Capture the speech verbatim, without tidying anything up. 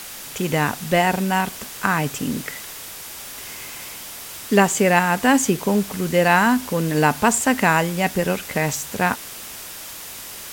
diretti da Bernhard Haitink. La serata si concluderà con la passacaglia per orchestra